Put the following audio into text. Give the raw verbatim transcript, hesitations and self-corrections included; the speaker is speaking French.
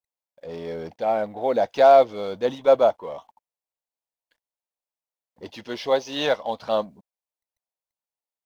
Et euh, tu as en gros la cave euh, d'Ali Baba, quoi. Et tu peux choisir entre un...